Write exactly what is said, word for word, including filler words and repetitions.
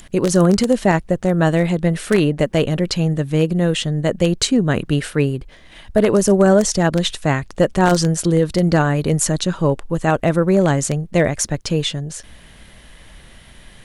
It was owing to the fact that their mother had been freed that they entertained the vague notion that they too might be freed, but it was a well-established fact that thousands lived and died in such a hope without ever realizing their expectations.